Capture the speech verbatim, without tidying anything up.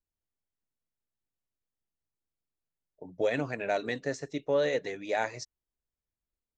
Bueno, generalmente este tipo de, de viajes